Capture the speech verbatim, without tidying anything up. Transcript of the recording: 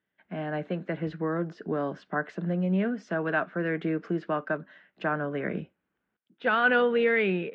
And I think that his words will spark something in you. So without further ado, please welcome John O'Leary. John O'Leary,